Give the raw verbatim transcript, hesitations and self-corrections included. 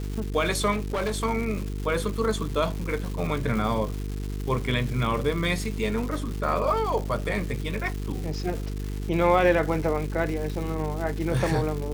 ¿cuáles son, cuáles son, cuáles son tus resultados concretos como entrenador? Porque el entrenador de Messi tiene un resultado patente. ¿Quién eres tú? Exacto. Y no vale la cuenta bancaria, eso no, aquí no estamos hablando.